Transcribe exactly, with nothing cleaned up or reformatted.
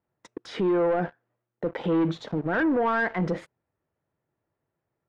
to the page to learn more and to